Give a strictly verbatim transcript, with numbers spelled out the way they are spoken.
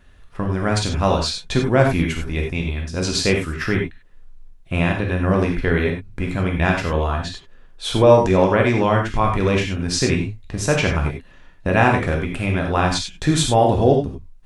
from the rest of Hellas, took refuge with the Athenians as a safe retreat, and in an early period, becoming naturalized, swelled the already large population of the city to such a height that Attica became at last too small to hold them.